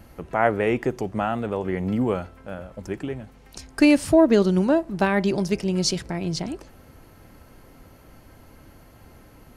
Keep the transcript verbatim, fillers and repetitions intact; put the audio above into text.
een paar weken tot maanden wel weer nieuwe uh, ontwikkelingen. Kun je voorbeelden noemen waar die ontwikkelingen zichtbaar in zijn?